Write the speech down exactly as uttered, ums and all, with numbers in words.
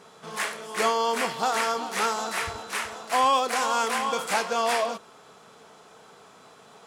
یا محمد عالم به فدا.